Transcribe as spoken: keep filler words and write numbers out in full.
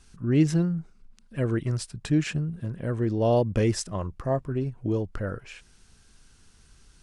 reason, every institution and every law based on property will perish.